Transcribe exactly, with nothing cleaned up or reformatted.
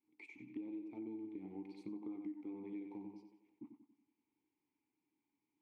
Küçücük bir yer yeterli olurdu yani. Ortasında o kadar büyük bir alana gerek olmaz.